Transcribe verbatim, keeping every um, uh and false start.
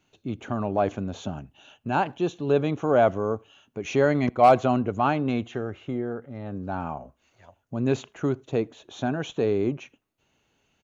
eternal life in the Son. Not just living forever, but sharing in God's own divine nature here and now. Yeah. When this truth takes center stage,